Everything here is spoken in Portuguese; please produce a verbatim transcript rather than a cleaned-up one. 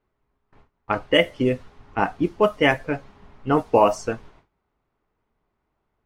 Até que a hipoteca não possa